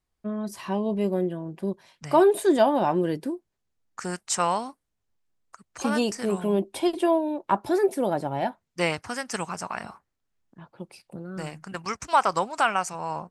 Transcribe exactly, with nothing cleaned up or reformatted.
아, 사오백 원 정도? 네. 건수죠, 아무래도? 그쵸. 그 그게, 그, 퍼센트로, 그러면 최종, 아, 퍼센트로 가져가요? 네, 퍼센트로 가져가요. 아, 네. 그렇겠구나. 근데 물품마다 너무 달라서